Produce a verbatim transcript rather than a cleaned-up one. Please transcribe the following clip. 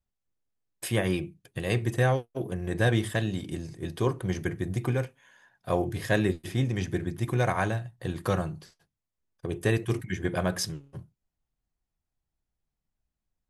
في عيب، العيب بتاعه ان ده بيخلي ال- التورك مش بيربنديكولار، او بيخلي الفيلد مش بيربنديكولار على الكرنت، فبالتالي التورك مش بيبقى ماكسيمم.